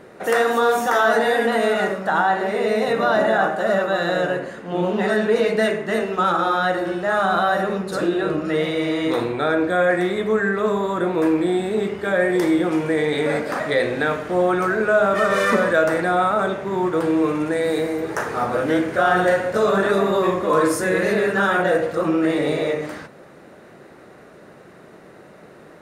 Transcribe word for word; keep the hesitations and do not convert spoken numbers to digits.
കാരണത്താലേ വരാത്തവർ മുങ്ങൽ വിദഗ്ധന്മാരെല്ലാരും ചൊല്ലുന്നേ. മുങ്ങാൻ കഴിവുള്ളോർ മുങ്ങിക്കഴിയുന്നേ, എന്നെപ്പോലുള്ളവർ അതിനാൽ കൂടുന്നേ. അവനിക്കാലത്തൊരു കോഴ്സ് നടത്തുന്നേ.